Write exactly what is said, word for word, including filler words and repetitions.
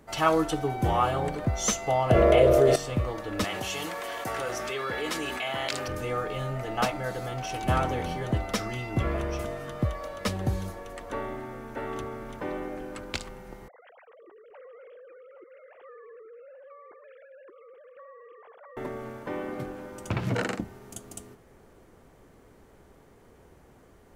Towers of the Wild spawn in every single dimension, because they were in the end, they were in the Nightmare dimension, now they're here in the Dream dimension.